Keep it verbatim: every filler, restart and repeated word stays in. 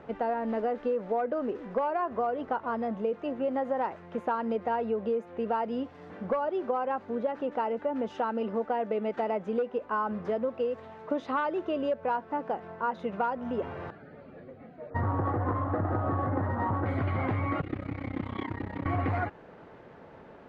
नेता नगर के वार्डों में गौरा गौरी का आनंद लेते हुए नजर आए। किसान नेता योगेश तिवारी गौरी गौरा पूजा के कार्यक्रम में शामिल होकर बेमेतरा जिले के आम जनों के खुशहाली के लिए प्रार्थना कर आशीर्वाद लिया।